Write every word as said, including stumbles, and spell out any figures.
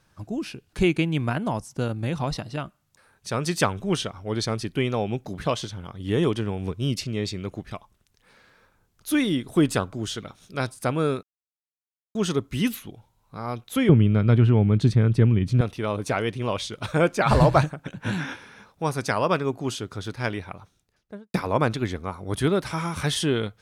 讲故事，可以给你满脑子的美好想象。讲起讲故事啊，我就想起对应到我们股票市场上也有这种文艺青年型的股票。最会讲故事的，那咱们故事的鼻祖啊，最有名的那就是我们之前节目里经常提到的贾跃亭老师，贾老板。哇塞，贾老板这个故事可是太厉害了。但是贾老板这个人啊，我觉得他还是